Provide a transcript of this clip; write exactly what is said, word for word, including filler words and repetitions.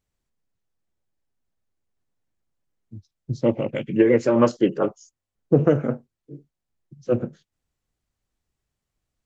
Llegues a un hospital.